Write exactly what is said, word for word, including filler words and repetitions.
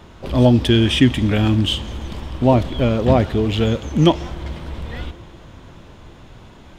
along to shooting grounds like uh, like us, uh, not